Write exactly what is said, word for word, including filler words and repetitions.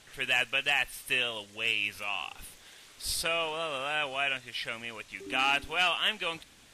for that, but that's still a ways off. So, uh, why don't you show me what you got? Well, I'm going to